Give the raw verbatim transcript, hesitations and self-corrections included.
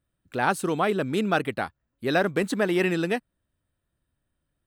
கிளாஸ்ரூமா இல்ல மீன் மார்க்கெட்டா? எல்லாரும் பெஞ்ச் மேல ஏறி நில்லுங்க.